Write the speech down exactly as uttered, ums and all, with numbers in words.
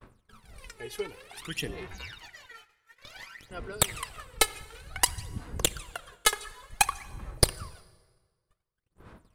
Ahí suena, escuchen. Un aplauso.